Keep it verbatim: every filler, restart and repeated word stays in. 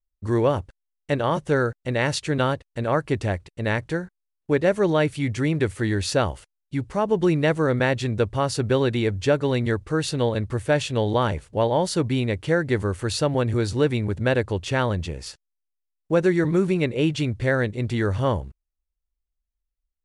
grew up. An author, an astronaut, an architect, an actor? Whatever life you dreamed of for yourself, you probably never imagined the possibility of juggling your personal and professional life while also being a caregiver for someone who is living with medical challenges. Whether you're moving an aging parent into your home,